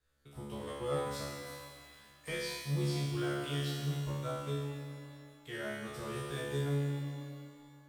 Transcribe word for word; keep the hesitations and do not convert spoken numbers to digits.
el fotógrafo de artesanos. Es muy singular y es muy importante que nuestros oyentes entiendan